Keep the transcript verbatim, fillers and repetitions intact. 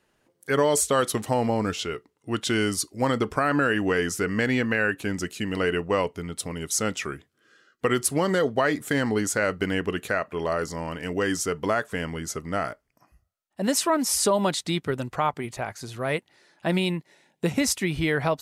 It all starts with home ownership, which is one of the primary ways that many Americans accumulated wealth in the twentieth century. But it's one that white families have been able to capitalize on in ways that black families have not. And this runs so much deeper than property taxes, right? I mean, the history here helps